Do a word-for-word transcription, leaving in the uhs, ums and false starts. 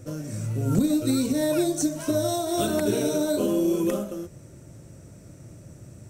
We'll be having some fun.